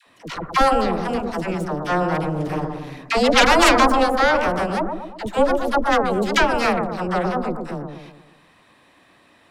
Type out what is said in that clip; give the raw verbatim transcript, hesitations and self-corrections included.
답변하는 과정에서 나온 말입니다. 이 발언이 알려지면서 야당은 종북 부속과 민주당을 반발을 하고 있고요.